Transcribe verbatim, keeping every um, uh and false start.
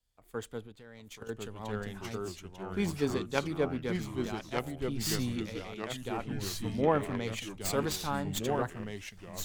First Presbyterian Church of Arlington Heights, please visit w w w dot f p c a h dot org for more information, service times, directions,